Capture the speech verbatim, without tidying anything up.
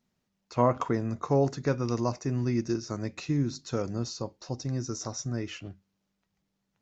Tarquin called together the Latin leaders and accused Turnus of plotting his assassination.